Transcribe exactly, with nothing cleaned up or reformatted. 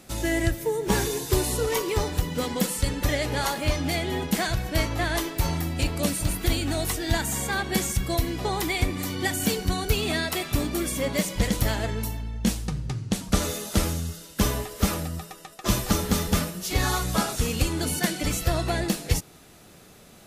Perfuman tu sueño, tu amor se enreda en el cafetal y con sus trinos las aves componen la sinfonía de tu dulce despertar. Chiapas, qué lindo San Cristóbal.